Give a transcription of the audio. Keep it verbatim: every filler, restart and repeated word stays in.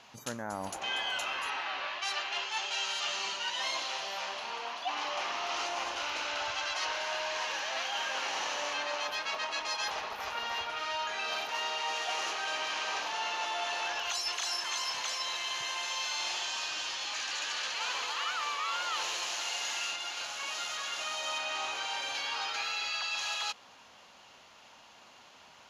for now.